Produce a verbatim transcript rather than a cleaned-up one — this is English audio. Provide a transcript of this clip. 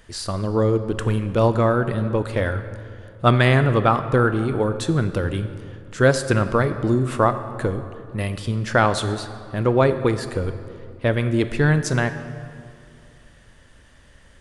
On the road between Bellegarde and Beaucaire, a man of about thirty or two and thirty, dressed in a bright blue frock coat, nankeen trousers, and a white waistcoat, having the appearance and act